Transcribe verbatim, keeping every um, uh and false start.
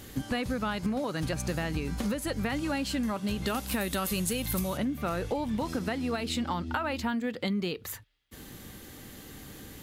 They provide more than just a value. Visit valuation rodney dot co dot n z for more info or book a valuation on oh eight hundred in depth.